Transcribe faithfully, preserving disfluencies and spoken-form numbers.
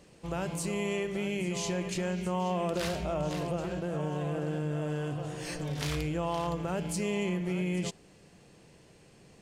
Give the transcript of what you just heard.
مدی میشه کنار الغمه قیامتی میشه